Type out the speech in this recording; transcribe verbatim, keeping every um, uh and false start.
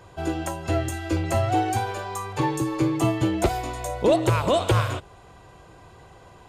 Oh, ah, oh, ah.